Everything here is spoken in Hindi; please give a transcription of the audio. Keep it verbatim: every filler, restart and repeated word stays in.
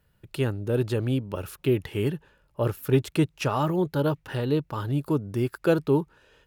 के अंदर जमी बर्फ के ढेर और फ़्रिज के चारों तरफ फैले पानी को देखकर तो